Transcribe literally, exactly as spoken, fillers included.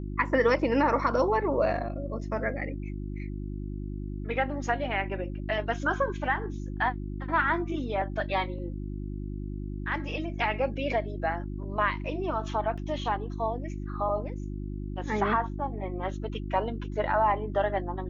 حاسه دلوقتي ان انا هروح ادور و... واتفرج عليك. بجد مسلي هيعجبك. آه، بس مثلا فريندز انا عندي يعني عندي قلة اعجاب بيه غريبة، مع اني ما اتفرجتش عليه خالص خالص، بس ايوه حاسة ان الناس بتتكلم كتير قوي عليه لدرجة ان انا